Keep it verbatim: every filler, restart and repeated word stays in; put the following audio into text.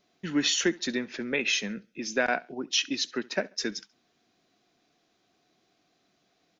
Restricted information is that which is protected.